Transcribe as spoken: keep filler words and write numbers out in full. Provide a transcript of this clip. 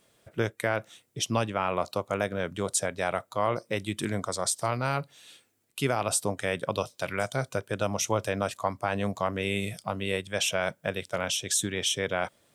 szereplőkkel és nagyvállalatok, a legnagyobb gyógyszergyárakkal együtt ülünk az asztalnál, kiválasztunk egy adott területet, tehát például most volt egy nagy kampányunk, ami, ami egy vese elégtelenség szűrésére